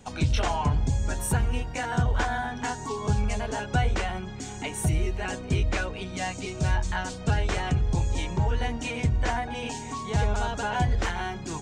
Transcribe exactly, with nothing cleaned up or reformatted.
Okay, charm. Bansang ikaw ang akon nga nalabayan, I see that ikaw iya ginaapayan. Kung imo lang kita ni ya mabalaan,